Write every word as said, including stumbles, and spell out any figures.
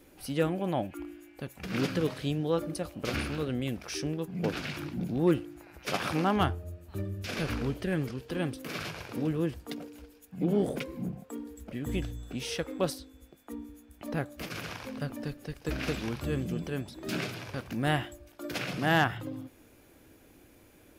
обсидиан ғой мынау. Так, өтіп қиын болатын сияқты, бірақ сонда да менің күшім көп қой. Өл, жақындама. Так, өлтіреміз, өлтіреміз. Өл, өл. Ух, деукел, еш шақпас. Так, так, так, так, так, так, өлтіреміз, өлтіреміз. Так, мә, мә.